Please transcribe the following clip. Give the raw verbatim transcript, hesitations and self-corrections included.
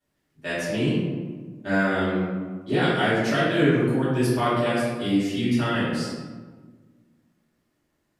That's me. Um, yeah, I've tried to record this podcast a few times.